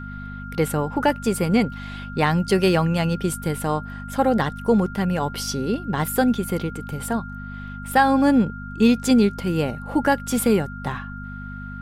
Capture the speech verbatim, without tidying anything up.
그래서 후각지세는 양쪽의 역량이 비슷해서 서로 낮고 못함이 없이 맞선 기세를 뜻해서 싸움은 일진일퇴의 후각지세였다.